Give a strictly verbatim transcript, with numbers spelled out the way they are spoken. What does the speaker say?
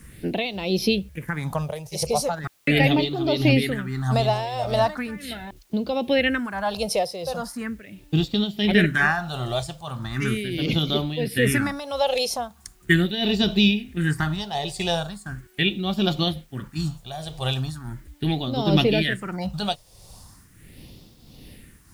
Ren, ahí sí. Fija bien con Ren, si es se que pasa se... de... Me cae mal cuando hace eso. Me da, me da cringe. Nunca va a poder enamorar a alguien si hace eso. Pero siempre. Pero es que no está intentándolo, lo hace por meme. Sí. Está todo muy pues ese meme no da risa. Que no te da risa a ti, pues está bien, a él sí le da risa. Él no hace las cosas por ti, él las hace por él mismo. Como cuando no, tú te sí maquillas. Lo hace por mí. Tú te maquillas.